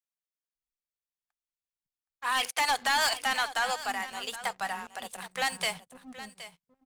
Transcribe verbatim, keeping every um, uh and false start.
Ah, está anotado, está anotado para la lista para, para trasplante.